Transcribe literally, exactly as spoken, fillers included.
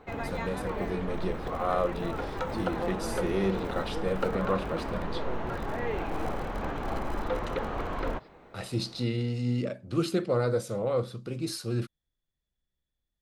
Também essa coisa medieval, de, de feiticeiro, de castelo, também gosto bastante. Assisti duas temporadas só, eu sou preguiçoso.